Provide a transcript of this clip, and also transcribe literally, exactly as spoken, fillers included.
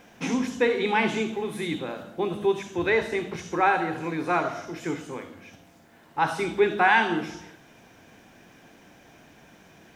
justa e mais inclusiva, onde todos pudessem prosperar e realizar os seus sonhos. Há cinquenta anos,